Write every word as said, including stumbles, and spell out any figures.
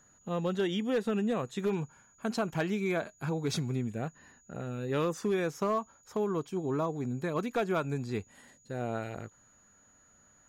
어, 먼저 이 부에서는요, 지금 한참 달리기 하고 계신 분입니다. 어, 여수에서 서울로 쭉 올라오고 있는데 어디까지 왔는지, 자,